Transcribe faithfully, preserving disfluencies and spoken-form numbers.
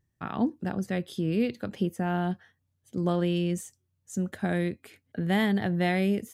Wow, that was very cute. Got pizza, lollies, some Coke. Then a very